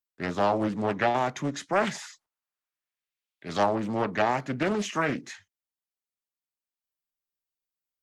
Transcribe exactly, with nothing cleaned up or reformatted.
There's always more God to express. There's always more God to demonstrate.